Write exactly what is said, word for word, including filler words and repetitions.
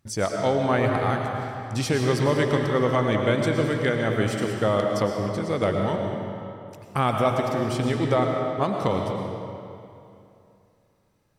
Oh My Hack. Dzisiaj w rozmowie kontrolowanej będzie do wygrania wejściówka całkowicie za darmo. A dla tych, którym się nie uda, mam kod.